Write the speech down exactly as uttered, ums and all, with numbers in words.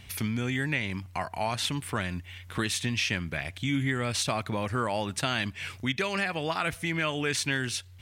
familiar name, our awesome friend, Kristen Schimbeck. You hear us talk about her all the time. We don't have a lot of female listeners